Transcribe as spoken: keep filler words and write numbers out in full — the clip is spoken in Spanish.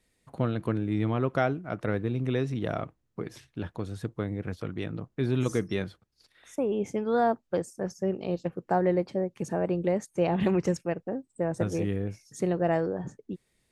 con, la- con el idioma local a través del inglés y ya pues las cosas se pueden ir resolviendo. Eso es lo que pienso. Sí, sin duda, pues es in- irrefutable el hecho de que saber inglés te abre muchas puertas, te va a Así servir es. sin lugar a dudas.